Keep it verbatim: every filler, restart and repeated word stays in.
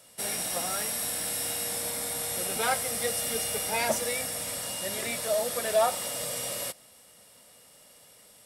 Behind. When the vacuum gets to its capacity, then you need to open it up